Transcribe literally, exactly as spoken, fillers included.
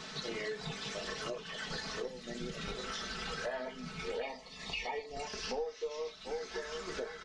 There's so many innovations. Japan, Iraq, China, Mordor, Mordor.